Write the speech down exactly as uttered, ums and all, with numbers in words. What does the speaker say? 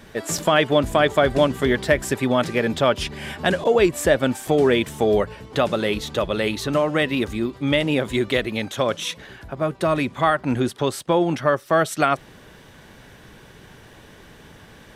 It's five one five five one for your text if you want to get in touch, and oh eight seven, four eight four, eight eight eight eight. And already of you, many of you getting in touch about Dolly Parton, who's postponed her first last